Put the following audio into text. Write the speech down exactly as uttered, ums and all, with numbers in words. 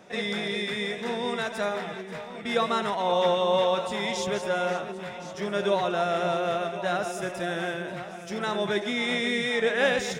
دیوونتم بیا منو آتیش بزن جون دو عالم دستته جونمو بگیر عشق